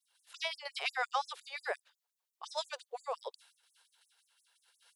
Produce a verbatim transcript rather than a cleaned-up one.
flying in the air all over Europe, all over the world.